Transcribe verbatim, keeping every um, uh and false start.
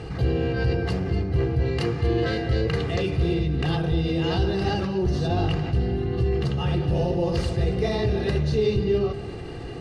Egin harrian arousa, ai povos de guerre chillo.